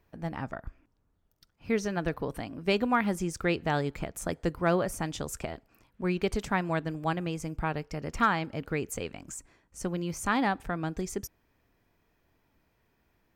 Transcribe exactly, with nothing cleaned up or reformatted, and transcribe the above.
than ever. Here's another cool thing. Vegamour has these great value kits like the Grow Essentials Kit, where you get to try more than one amazing product at a time at great savings. So when you sign up for a monthly subscription,